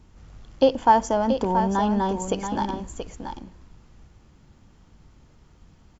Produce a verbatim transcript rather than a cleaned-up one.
eight five seven two nine nine six nine